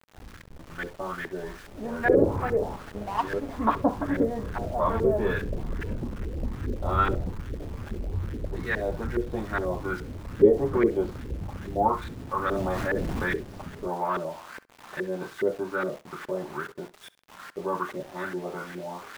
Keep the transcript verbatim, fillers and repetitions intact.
Probably did. Uh, but yeah, it's interesting how this basically just morphs around my head for a while, and then it stretches out to the point where it's, the rubber can't handle it anymore.